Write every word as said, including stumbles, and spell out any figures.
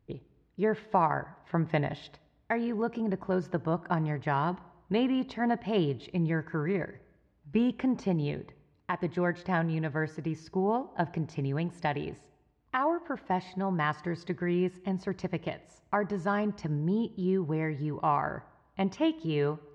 You're far from finished. Are you looking to close the book on your job? Maybe turn a page in your career? Be continued at the Georgetown University School of Continuing Studies. Our professional master's degrees and certificates are designed to meet you where you are and take you